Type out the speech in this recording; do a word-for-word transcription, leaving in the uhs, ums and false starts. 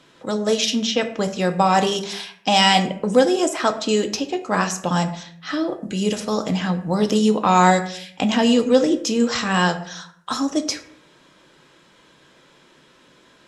relationship with your body and really has helped you take a grasp on how beautiful and how worthy you are, and how you really do have all the tools